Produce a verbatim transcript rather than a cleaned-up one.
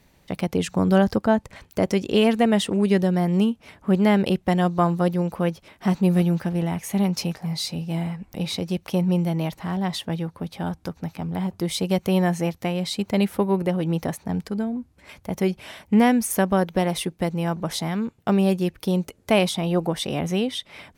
és gondolatokat, tehát, hogy érdemes úgy oda menni, hogy nem éppen abban vagyunk, hogy hát mi vagyunk a világ szerencsétlensége, és egyébként mindenért hálás vagyok, hogyha adtok nekem lehetőséget, én azért teljesíteni fogok, de hogy mit, azt nem tudom. Tehát, hogy nem szabad belesüppedni abba sem, ami egyébként teljesen jogos érzés,